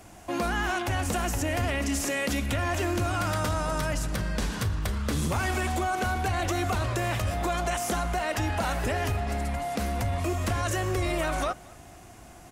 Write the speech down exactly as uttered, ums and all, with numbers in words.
Mata essa sede, sede que é de nós. Vai ver quando a bad bater, quando essa bad bater, traz a minha voz.